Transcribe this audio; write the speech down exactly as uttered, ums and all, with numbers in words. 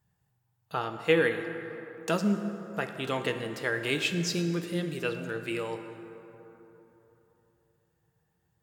Um, Harry, doesn't, like, you don't get an interrogation scene with him? He doesn't reveal